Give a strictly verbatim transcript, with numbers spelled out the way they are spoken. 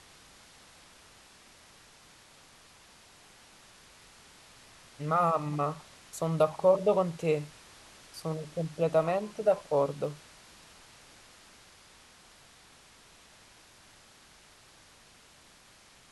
Mamma, sono d'accordo con te, sono completamente d'accordo.